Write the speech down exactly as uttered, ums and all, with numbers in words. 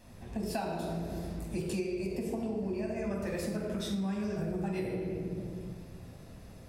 Pensamos es que este fondo de comunidad debe mantenerse para el próximo año de la misma manera.